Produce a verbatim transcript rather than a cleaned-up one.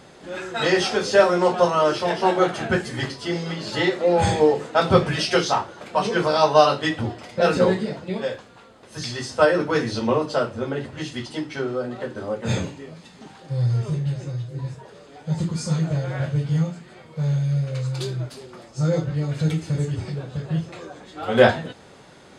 Mais est-ce que c'est notre chanson que tu peux te victimiser ou un peu plus que ça? Parce que vraiment, du tout. Les styles, quoi, ils ont plus victime que un cadre. يعطيكم الصحة على الباقيات. زراب اليوم فريق فريق يتحدى التربية. مليح.